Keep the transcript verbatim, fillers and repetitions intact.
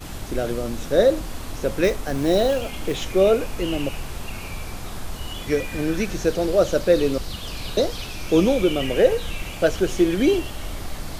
C'est l'arrivée en Israël, qui s'appelait Aner, Eshkol et Mamre. On nous dit que cet endroit s'appelle Mamre, au nom de Mamre, parce que c'est lui